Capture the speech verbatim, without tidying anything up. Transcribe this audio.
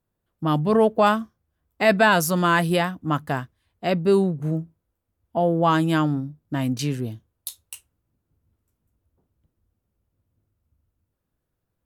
ma bụrụkwa ebe azụmahịa maka ebe ugwu ọwụwa anyanwụ Naịjirịa.